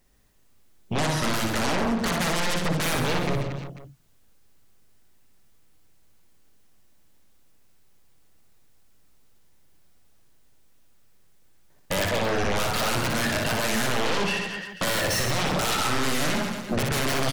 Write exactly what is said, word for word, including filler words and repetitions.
Nossa, então tá falando com parabéns. É, o Atlanta tá ganhando hoje. É, se não, amanhã, dependendo